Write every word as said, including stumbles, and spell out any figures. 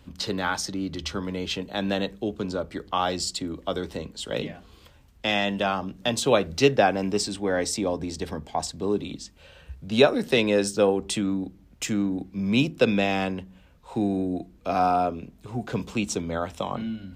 tenacity, determination, and then it opens up your eyes to other things, right? Yeah. And um, and so I did that, and this is where I see all these different possibilities. The other thing is, though, to to meet the man who um, who completes a marathon. Mm.